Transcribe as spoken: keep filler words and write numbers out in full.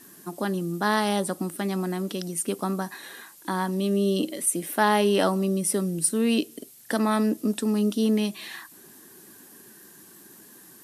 zinakuwa ni mbaya za kumfanya mwanamke ajisikie kwamba uh, mimi sifai au mimi sio mzuri kama mtu mwingine.